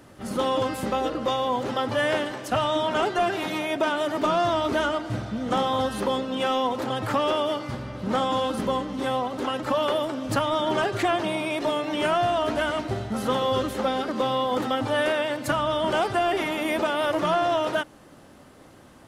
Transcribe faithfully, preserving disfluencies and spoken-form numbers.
زلف بر باد مده تا ندهی بر بادم، ناز بنیاد مکن ناز بنیاد مکن تا نکنی بنیادم، زلف بر باد مده تا ندهی بر بادم.